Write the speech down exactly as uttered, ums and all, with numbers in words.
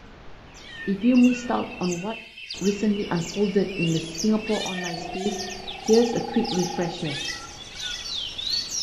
If you missed out on what recently unfolded in the Singapore online space, here's a quick refresher.